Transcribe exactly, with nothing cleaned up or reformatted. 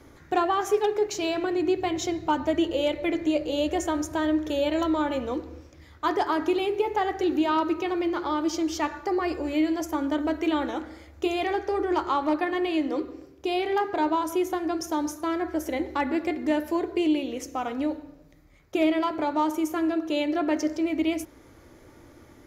പ്രവാസികൾക്ക് ക്ഷേമനിധി പെൻഷൻ പദ്ധതി ഏർപ്പെടുത്തിയ ഏക സംസ്ഥാനം കേരളമാണെന്നും അത് അഖിലേന്ത്യാ തലത്തിൽ വ്യാപിക്കണമെന്ന ആവശ്യം ശക്തമായി ഉയരുന്ന സന്ദർഭത്തിലാണ് കേരളത്തോടുള്ള അവഗണനയെന്നും കേരള പ്രവാസി സംഘം സംസ്ഥാന president advocate Gafoor P lilies പറഞ്ഞു. കേരള പ്രവാസി സംഘം കേന്ദ്ര ബജറ്റിനെതിരെ